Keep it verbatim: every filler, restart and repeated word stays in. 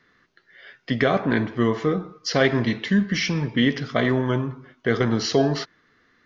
Die Gartenentwürfe zeigen die typischen Beetreihungen der Renaissance.